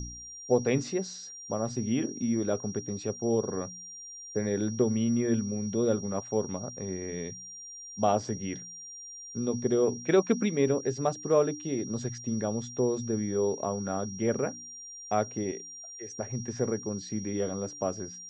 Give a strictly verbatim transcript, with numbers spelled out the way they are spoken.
potencias van a seguir y la competencia por tener el dominio del mundo de alguna forma eh, va a seguir. No creo, creo que primero es más probable que nos extingamos todos debido a una guerra, a que esta gente se reconcilie y hagan las paces